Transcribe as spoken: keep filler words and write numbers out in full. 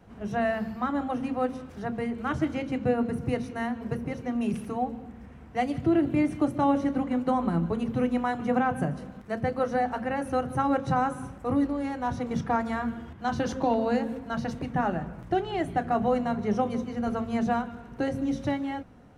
że mamy możliwość, żeby nasze dzieci były bezpieczne, w bezpiecznym miejscu. Dla niektórych Bielsko stało się drugim domem, bo niektórzy nie mają gdzie wracać. Dlatego, że agresor cały czas rujnuje nasze mieszkania, nasze szkoły, nasze szpitale. To nie jest taka wojna, gdzie żołnierz idzie na żołnierza, to jest niszczenie